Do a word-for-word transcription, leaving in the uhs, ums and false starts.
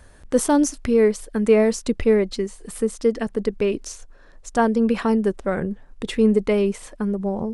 The sons of peers and the heirs to peerages assisted at the debates, standing behind the throne, between the dais and the wall.